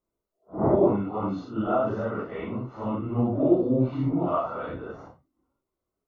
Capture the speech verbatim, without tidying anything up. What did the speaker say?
Phone und Love is Everything von Noboru Kimura verwendet.